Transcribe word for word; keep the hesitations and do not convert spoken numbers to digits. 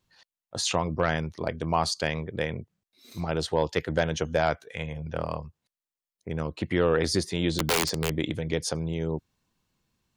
a strong brand like the Mustang, then might as well take advantage of that and, uh, you know, keep your existing user base and maybe even get some new